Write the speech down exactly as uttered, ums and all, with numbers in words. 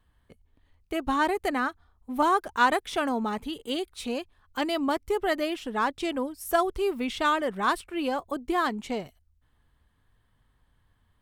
તે ભારતના વાઘ આરક્ષણોમાંથી એક છે અને મધ્ય પ્રદેશ રાજ્યનું સૌથી વિશાળ રાષ્ટ્રીય ઉદ્યાન છે.